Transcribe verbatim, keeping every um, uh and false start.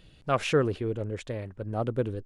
Now surely he would understand, but not a bit of it.